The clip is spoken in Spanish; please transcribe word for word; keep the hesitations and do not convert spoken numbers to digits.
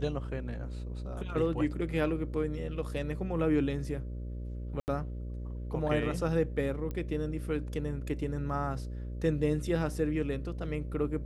en los genes, o sea, claro, yo creo que es algo que puede venir en los genes, como la violencia, ¿verdad? Como okay. Hay razas de perros que tienen, difer- tienen, que tienen más tendencias a ser violentos, también creo que